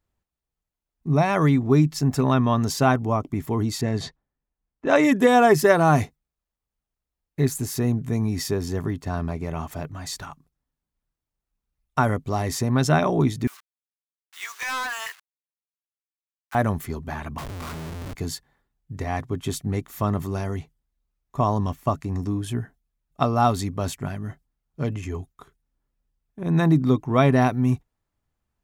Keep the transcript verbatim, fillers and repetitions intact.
Larry waits until I'm on the sidewalk before he says, "Tell your dad I said hi." It's the same thing he says every time I get off at my stop. I reply same as I always do. "You got it." I don't feel bad about it because Dad would just make fun of Larry, call him a fucking loser, a lousy bus driver, a joke. And then he'd look right at me